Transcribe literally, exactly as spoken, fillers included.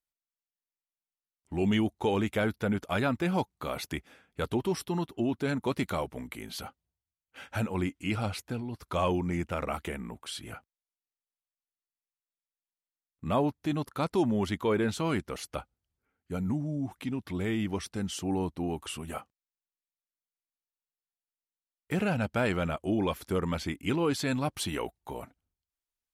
Lumiukko oli käyttänyt ajan tehokkaasti ja tutustunut uuteen kotikaupunkiinsa. Hän oli ihastellut kauniita rakennuksia. Nauttinut katumuusikoiden soitosta ja nuuhkinut leivosten sulotuoksuja. Eräänä päivänä Olaf törmäsi iloiseen lapsijoukkoon.